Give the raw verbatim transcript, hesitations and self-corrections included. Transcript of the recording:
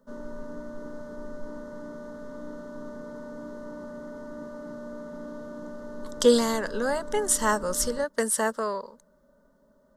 Claro, lo he pensado, sí lo he pensado